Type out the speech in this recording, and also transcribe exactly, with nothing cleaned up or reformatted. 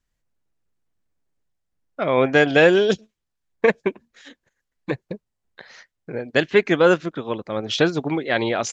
أو ده ده ال- ده الفكر بقى، ده الفكر غلط طبعا، مش لازم تكون يعني.